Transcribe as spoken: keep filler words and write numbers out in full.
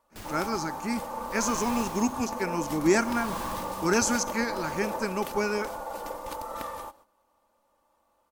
Traerlas aquí, esos son los grupos que nos gobiernan. Por eso es que la gente no puede